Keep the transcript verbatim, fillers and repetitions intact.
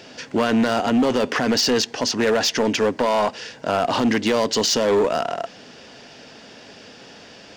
when uh, another premises, possibly a restaurant or a bar, uh, one hundred yards or so uh,